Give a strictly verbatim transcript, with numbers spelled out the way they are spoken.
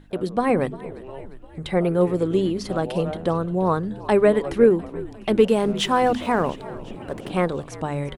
It was Byron, and turning over the leaves till I came to Don Juan, I read it through, and began Childe Harold, but the candle expired.